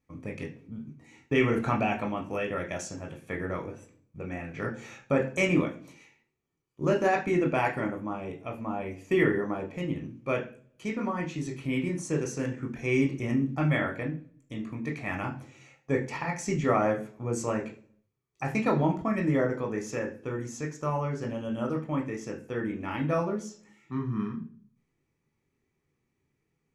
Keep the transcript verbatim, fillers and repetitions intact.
I don't think it, they would have come back a month later, I guess, and had to figure it out with the manager. But anyway, let that be the background of my of my theory or my opinion. But keep in mind, she's a Canadian citizen who paid in American in Punta Cana. The taxi drive was like, I think at one point in the article they said thirty-six dollars, and at another point they said thirty-nine dollars. Mm-hmm.